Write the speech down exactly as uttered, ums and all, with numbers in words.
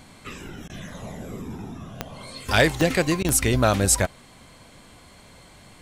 Aj vďaka Devínskej máme